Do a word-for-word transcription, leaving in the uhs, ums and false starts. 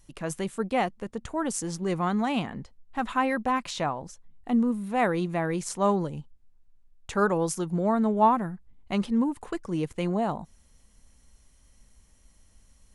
because they forget that the tortoises live on land, have higher back shells, and move very, very slowly. Turtles live more in the water and can move quickly if they will.